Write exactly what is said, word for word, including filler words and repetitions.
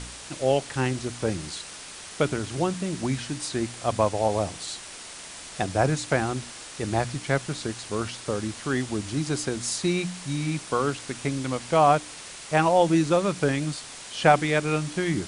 all kinds of things. But there's one thing we should seek above all else, and that is found in Matthew chapter six, verse thirty-three, where Jesus says, "Seek ye first the kingdom of God, and all these other things shall be added unto you."